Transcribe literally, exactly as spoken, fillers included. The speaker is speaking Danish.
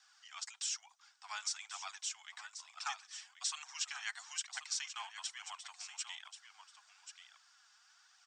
I er også lidt sur. Der var altid en, der var lidt sur i kredsen. Klart. Og sådan husker jeg, jeg kan huske, at man kan se, når, når svigermonster hun måske er.